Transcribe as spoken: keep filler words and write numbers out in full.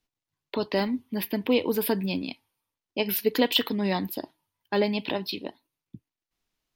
"Potem następuje uzasadnienie, jak zwykle przekonujące, ale nieprawdziwe."